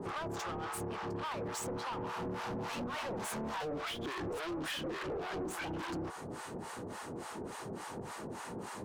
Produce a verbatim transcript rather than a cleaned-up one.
parts costs, and tire supply. The items supply oh shit, oh shit.